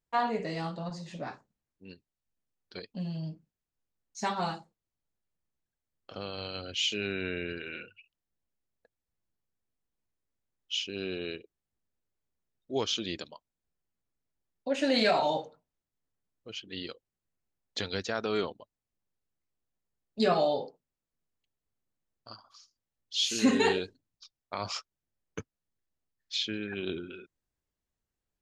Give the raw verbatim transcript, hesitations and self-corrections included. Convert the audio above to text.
家里的一样东西是吧？嗯，对。嗯，想好了。呃，是是卧室里的吗？卧室里有。卧室里有，整个家都有吗？有。啊，是啊，是